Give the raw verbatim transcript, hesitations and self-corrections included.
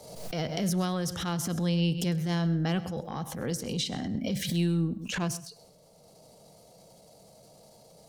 as well as possibly give them medical authorization if you trust